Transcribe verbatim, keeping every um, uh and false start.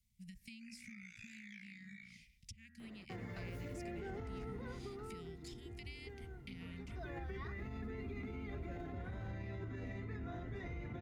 of the things from your plan year, tackling it in a way that is going to help you feel confident and